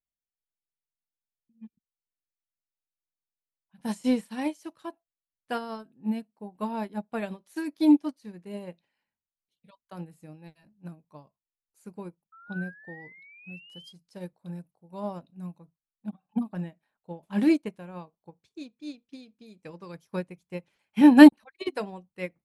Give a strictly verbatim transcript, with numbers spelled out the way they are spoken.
うん。私、最初飼った猫が、やっぱり、あの、通勤途中で拾ったんですよね。なんか、すごい子猫、めっちゃちっちゃい子猫が、なんか、ななんかね、こう歩いてたら、こう、ピーピーピーピーって音が聞こえてきて、え、なに鳥と思って